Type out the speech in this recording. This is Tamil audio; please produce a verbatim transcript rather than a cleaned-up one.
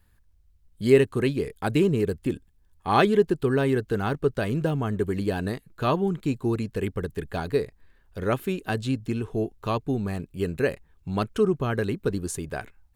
ஏறக்குறைய அதே நேரத்தில், ஆயிரத்து தொள்ளாயிரத்து நாற்பத்து ஐந்தாம் ஆண்டு வெளியான காவோன் கி கோரி திரைப்படத்திற்காக ரஃபி அஜி தில் ஹோ காபூ மேன் என்ற மற்றொரு பாடலைப் பதிவு செய்தார்.